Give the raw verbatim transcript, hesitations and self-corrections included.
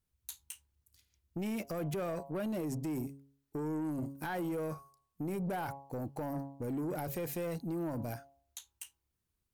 Ní ọjọ́ Wednesday, oòrùn á yọ nígbà kọ̀ọ̀kan pẹ̀lú afẹ́fẹ́ níwọ̀nba.